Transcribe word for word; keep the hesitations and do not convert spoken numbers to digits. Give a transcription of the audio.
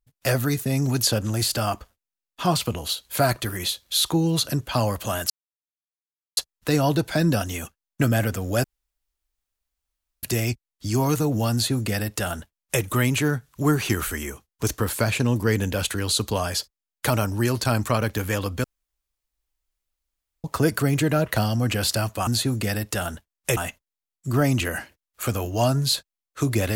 everything would suddenly stop. Hospitals, factories, schools, and power plants. They all depend on you. No matter the weather day, you're the ones who get it done. At Grainger, we're here for you with professional-grade industrial supplies. Count on real-time product availability. Click Grainger dot com or just stop by. Who get it done. At Grainger, for the ones who get it